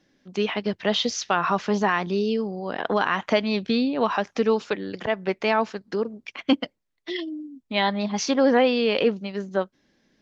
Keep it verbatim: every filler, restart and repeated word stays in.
دي حاجة precious، فهحافظ عليه و... وأعتني بيه وأحط له في الجراب بتاعه في الدرج. يعني هشيله زي ابني بالظبط.